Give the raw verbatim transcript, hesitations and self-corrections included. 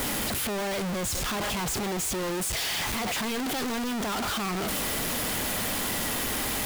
for this podcast mini-series at triumphant learning dot com.